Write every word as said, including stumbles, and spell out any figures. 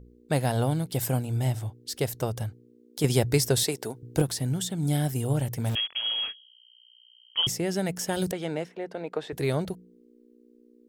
«Μεγαλώνω και φρονιμεύω», σκεφτόταν, και η διαπίστωσή του προξενούσε μια αδιόρατη μελαγχολία. Πλησίαζαν εξάλλου τα γενέθλια των εικοσιτριών του